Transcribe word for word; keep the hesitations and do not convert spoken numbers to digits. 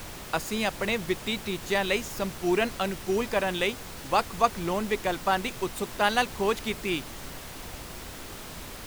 ਅਸੀਂ ਆਪਣੇ ਵਿੱਤੀ ਟੀਚਿਆਂ ਲਈ ਸੰਪੂਰਨ ਅਨੁਕੂਲ ਕਰਨ ਲਈ ਵੱਖ-ਵੱਖ ਲੋਨ ਵਿਕਲਪਾਂ ਦੀ ਉਤਸੁਕਤਾ ਨਾਲ ਖੋਜ ਕੀਤੀ।